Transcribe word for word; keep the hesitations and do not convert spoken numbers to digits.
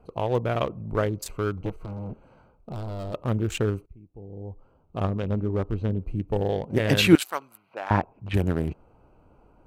It's all about rights for different uh, underserved people um, and underrepresented people. Yeah, and, and she was from that generation.